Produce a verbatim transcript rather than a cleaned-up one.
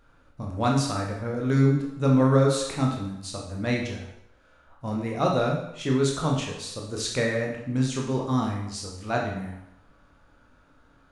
On one side of her loomed the morose countenance of the Major. On the other she was conscious of the scared, miserable eyes of Vladimir.